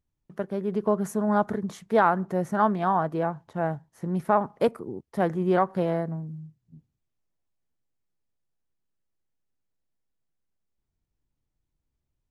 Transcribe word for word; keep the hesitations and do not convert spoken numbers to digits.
perché gli dico che sono una principiante, se no mi odia. Cioè, se mi fa... e- cioè, gli dirò che... non-